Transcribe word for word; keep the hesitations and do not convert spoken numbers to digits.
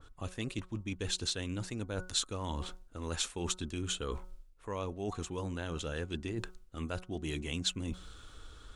I think it would be best to say nothing about the scars, unless forced to do so, for I walk as well now as I ever did, and that will be against me.